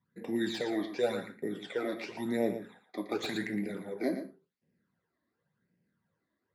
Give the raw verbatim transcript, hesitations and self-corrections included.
Gurutza guztiak euskara txukunean topatzen egin behar daude?